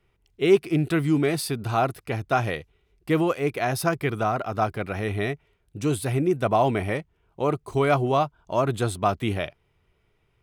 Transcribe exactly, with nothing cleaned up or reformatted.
ایک انٹرویو میں سدھارتھ کہتا ہے کہ وہ ایک ایسا کردار ادا کر رہے ہیں جو ذہنی دباؤ میں ہے اور کھویا ہوا اور جذباتی ہے۔